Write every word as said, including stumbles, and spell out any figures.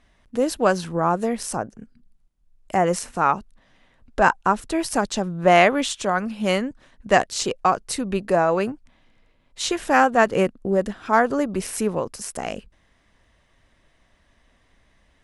This was rather sudden, Alice thought, but after such a very strong hint that she ought to be going, she felt that it would hardly be civil to stay.